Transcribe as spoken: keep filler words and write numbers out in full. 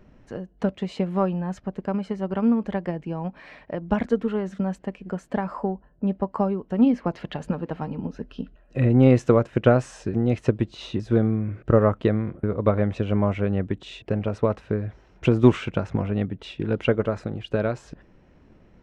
toczy się wojna, spotykamy się z ogromną tragedią. Bardzo dużo jest w nas takiego strachu, niepokoju. To nie jest łatwy czas na wydawanie muzyki. Nie jest to łatwy czas. Nie chcę być złym prorokiem. Obawiam się, że może nie być ten czas łatwy. Przez dłuższy czas może nie być lepszego czasu niż teraz.